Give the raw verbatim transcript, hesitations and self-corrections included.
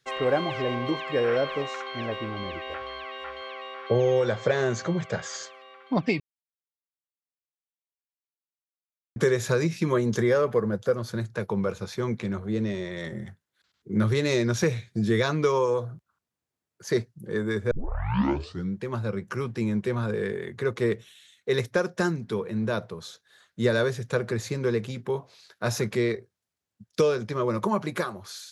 Exploramos la industria de datos en Latinoamérica. Hola, Franz, ¿cómo estás? Muy bien. Interesadísimo e intrigado por meternos en esta conversación que nos viene, nos viene, no sé, llegando, sí, desde en temas de recruiting, en temas de, creo que el estar tanto en datos y a la vez estar creciendo el equipo hace que todo el tema, bueno, ¿cómo aplicamos